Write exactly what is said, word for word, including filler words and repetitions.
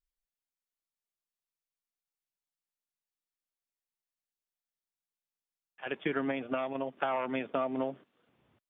Attitude remains nominal. Power remains nominal.